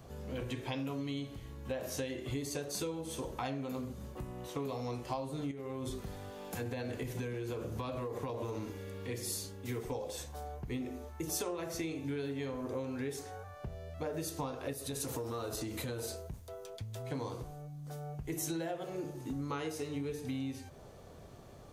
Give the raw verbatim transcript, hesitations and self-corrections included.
depend on me. Let's say he said so, so I'm gonna throw down one thousand euros, and then if there is a bug or a problem, it's your fault. I mean, it's sort of like saying do it at your own risk, but at this point it's just a formality, because come on, it's eleven mice and U S Bs.